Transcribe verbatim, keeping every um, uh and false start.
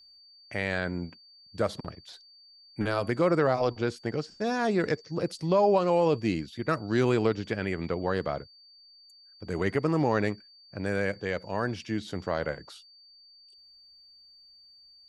and dust mites. Now they go to their allergist and he goes, yeah, you're, it's, it's low on all of these. You're not really allergic to any of them. Don't worry about it. But they wake up in the morning and they, they have orange juice and fried eggs.